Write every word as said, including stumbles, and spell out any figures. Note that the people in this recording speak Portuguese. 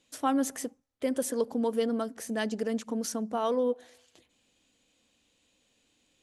formas que você tenta se locomover numa cidade grande como São Paulo